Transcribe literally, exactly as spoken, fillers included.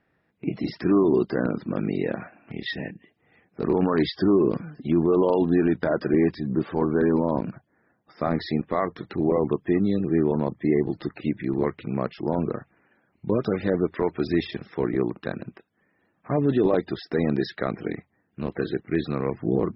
"It is true, Lieutenant Mamiya," he said. "The rumor is true. You will all be repatriated before very long. Thanks in part to world opinion, we will not be able to keep you working much longer. But I have a proposition for you, Lieutenant. How would you like to stay in this country, not as a prisoner of war,